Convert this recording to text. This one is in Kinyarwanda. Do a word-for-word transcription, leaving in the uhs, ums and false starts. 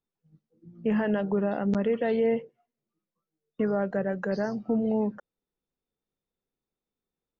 ihanagura amarira ye, ntibagaragara nkumwuka